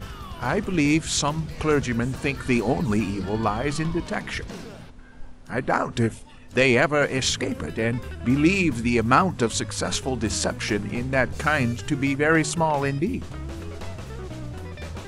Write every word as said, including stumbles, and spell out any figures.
I believe some clergymen think the only evil lies in detection. I doubt if they ever escape it, and believe the amount of successful deception in that kind to be very small indeed.